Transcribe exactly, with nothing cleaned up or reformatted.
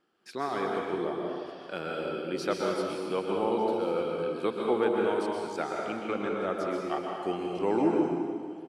Sláva je to podľa e, Lisabonských dohôd e, zodpovednosť za implementáciu a kontrolu